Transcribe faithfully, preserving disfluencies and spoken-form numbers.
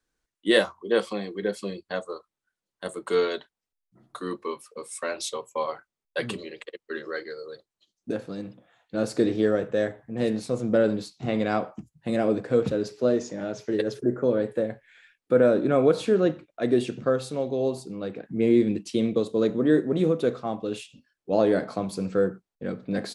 Yeah, we definitely we definitely have a have a good group of, of friends so far that mm-hmm. communicate pretty regularly. Definitely. You know, that's good to hear right there. And hey, there's nothing better than just hanging out, hanging out with a coach at his place. You know, that's pretty that's pretty cool right there. But uh, you know, what's your like I guess your personal goals and like maybe even the team goals, but like what do you what do you hope to accomplish while you're at Clemson for, you know, the next